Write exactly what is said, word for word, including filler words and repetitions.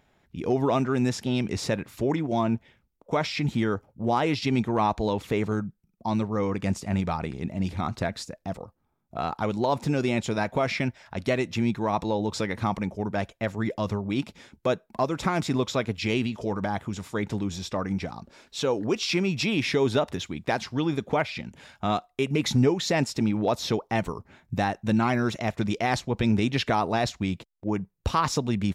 The over-under in this game is set at forty-one. Question here, why is Jimmy Garoppolo favored on the road against anybody in any context ever? Uh, I would love to know the answer to that question. I get it. Jimmy Garoppolo looks like a competent quarterback every other week, but other times he looks like a J V quarterback who's afraid to lose his starting job. So which Jimmy G shows up this week? That's really the question. Uh, it makes no sense to me whatsoever that the Niners, after the ass whooping they just got last week, would possibly be